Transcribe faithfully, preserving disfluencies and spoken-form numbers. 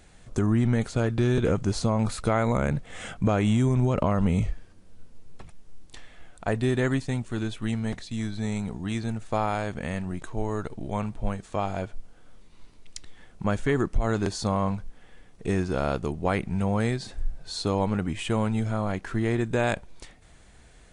the remix I did of the song Skyline by You and What Army. I did everything for this remix using Reason five and Record one point five. My favorite part of this song is uh, the white noise, so I'm going to be showing you how I created that.